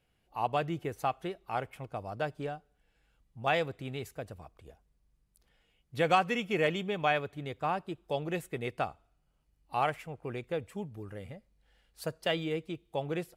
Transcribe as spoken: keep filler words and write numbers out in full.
आबादी के हिसाब से आरक्षण का वादा किया। मायावती ने इसका जवाब दिया। जगाधरी की रैली में मायावती ने कहा कि कांग्रेस के नेता आरक्षण को लेकर झूठ बोल रहे हैं। सच्चाई यह है कि कांग्रेस